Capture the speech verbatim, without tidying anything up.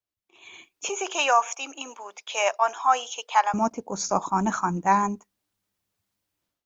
چیزی که یافتیم این بود که آنهایی که کلمات گستاخانه خواندند